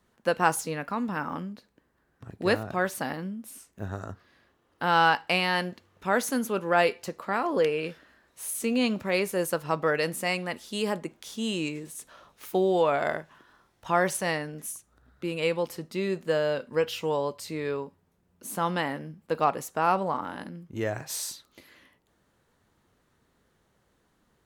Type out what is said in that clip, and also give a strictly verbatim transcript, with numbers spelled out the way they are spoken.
the Pasadena compound with Parsons. Uh-huh. Uh, and Parsons would write to Crowley singing praises of Hubbard and saying that he had the keys for Parsons being able to do the ritual to summon the goddess Babylon. Yes.